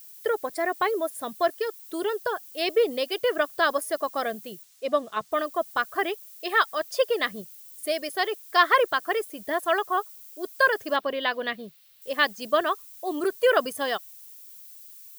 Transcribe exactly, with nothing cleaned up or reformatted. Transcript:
ଅସ୍ତ୍ରୋପଚାର ପାଇଁ ମୋ ସମ୍ପର୍କୀୟ ତୁରନ୍ତ ଏ ବି ନେଗେଟିଭ୍ ରକ୍ତ ଆବଶ୍ୟକ କରନ୍ତି, ଏବଂ ଆପଣଙ୍କ ପାଖରେ ଏହା ଅଛି କି ନାହିଁ ସେ ବିଷୟରେ କାହାରି ପାଖରେ ସିଧାସଳଖ ଉତ୍ତର ଥିବା ପରି ଲାଗୁନାହିଁ। ଏହା ଜୀବନ ଓ ମୃତ୍ୟୁର ବିଷୟ!